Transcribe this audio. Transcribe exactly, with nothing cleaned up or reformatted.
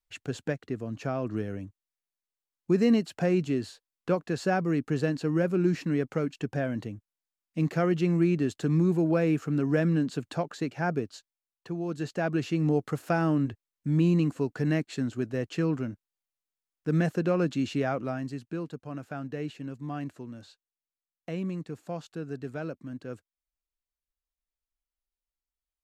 Perspective on Child Rearing. Within its pages, Doctor Saberi presents a revolutionary approach to parenting, encouraging readers to move away from the remnants of toxic habits towards establishing more profound, meaningful connections with their children. The methodology she outlines is built upon a foundation of mindfulness, aiming to foster the development of